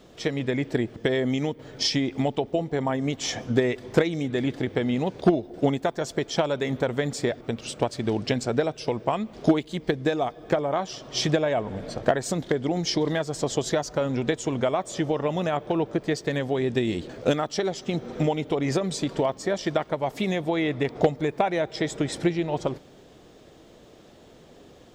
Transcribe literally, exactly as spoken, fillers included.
mii de litri pe minut și motopompe mai mici de trei mii de litri pe minut, cu unitatea specială de intervenție pentru situații de urgență de la Ciolpan, cu echipe de la Călăraș și de la Ialomița, care sunt pe drum și urmează să sosească în județul Galați și vor rămâne acolo cât este nevoie de ei. În același timp monitorizăm situația și dacă va fi nevoie de completarea acestui sprijin, o să-l